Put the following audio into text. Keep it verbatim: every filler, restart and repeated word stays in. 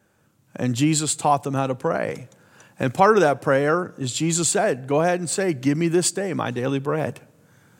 And Jesus taught them how to pray. And part of that prayer is Jesus said, go ahead and say, give me this day my daily bread.